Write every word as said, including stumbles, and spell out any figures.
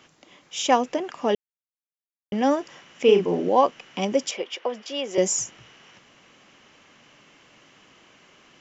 Shelton Colonel Faber Walk and the Church of Jesus.